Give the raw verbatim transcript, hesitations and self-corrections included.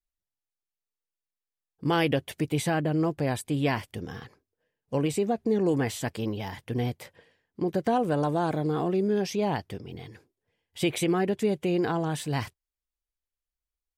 Maidot piti saada nopeasti jäähtymään. Olisivat ne lumessakin jäähtyneet, mutta talvella vaarana oli myös jäätyminen. Siksi maidot vietiin alas lähtöön.